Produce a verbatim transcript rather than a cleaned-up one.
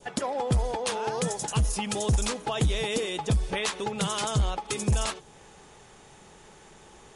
ਅਸੀਂ ਮੌਤ ਨੂੰ ਪਾਈਏ ਜੱਫੇ ਤੂੰ ਨਾ ਤਿੰਨਾ